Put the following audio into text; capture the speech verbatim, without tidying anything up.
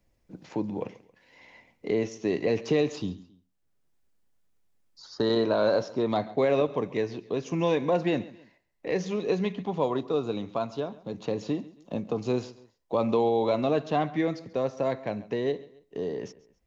Fútbol. Este, el Chelsea. Sí, la verdad es que me acuerdo porque es, es uno de, más bien, es, es mi equipo favorito desde la infancia, el Chelsea. Entonces, cuando ganó la Champions, que todavía estaba Kanté, eh,